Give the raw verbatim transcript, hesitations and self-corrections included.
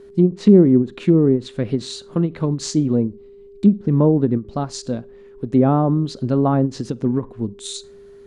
The interior was curious for his honeycomb ceiling, deeply moulded in plaster, with the arms and alliances of the Rookwoods.